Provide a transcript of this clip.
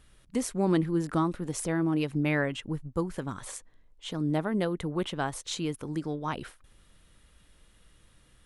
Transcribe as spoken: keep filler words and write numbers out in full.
This woman who has gone through the ceremony of marriage with both of us shall never know to which of us she is the legal wife.